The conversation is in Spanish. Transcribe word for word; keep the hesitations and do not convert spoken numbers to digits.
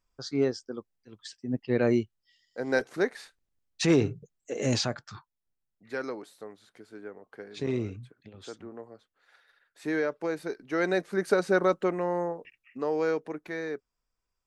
Así es, de lo, de lo que se tiene que ver ahí. ¿En Netflix? Sí, e- exacto. Yellowstone, es que se llama, ok, lo voy a Sí, echar- los, echarle un ojazo. Sí, vea, pues eh, yo en Netflix hace rato no, no veo porque